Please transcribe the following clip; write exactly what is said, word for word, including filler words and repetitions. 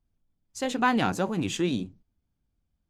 先是把鸟教会你适应，